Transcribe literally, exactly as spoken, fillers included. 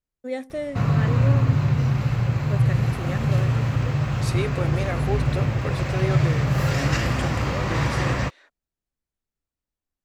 ¿Estudiaste algo o estás estudiando algo? Sí, pues mira, justo, por eso te digo que, que hay muchos colores.